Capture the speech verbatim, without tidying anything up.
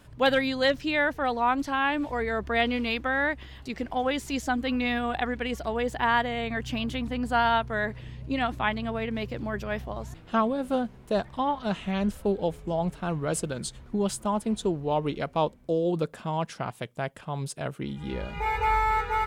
Whether you live here for a long time or you're a brand new neighbor, you can always see something new. Everybody's always adding or changing things up or, you know, finding a way to make it more joyful. However, there are a handful of longtime residents who are starting to worry about all the car traffic that comes every year.